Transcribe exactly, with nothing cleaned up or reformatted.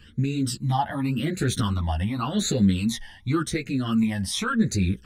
means not earning interest on the money, and also means you're taking on the uncertainty